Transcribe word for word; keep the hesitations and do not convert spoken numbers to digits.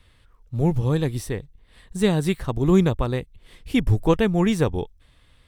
মোৰ ভয় লাগিছে যে আজি খাবলৈ নাপালে সি ভোকতে মৰি যাব।